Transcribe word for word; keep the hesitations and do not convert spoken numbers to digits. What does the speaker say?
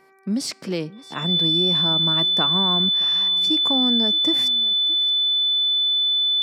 مشكلة عنده إياها مع الطعام، فيكن تفت